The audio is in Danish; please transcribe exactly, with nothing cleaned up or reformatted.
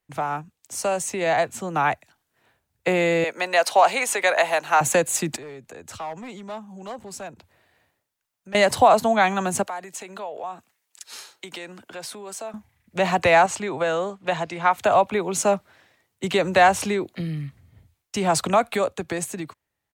far, så siger jeg altid nej. Øh, men jeg tror helt sikkert, at han har sat sit øh, traume i mig, hundrede procent. Men jeg tror også nogle gange, når man så bare lige tænker over, igen, ressourcer. Hvad har deres liv været? Hvad har de haft af oplevelser igennem deres liv? Mm. De har sgu nok gjort det bedste, de kunne.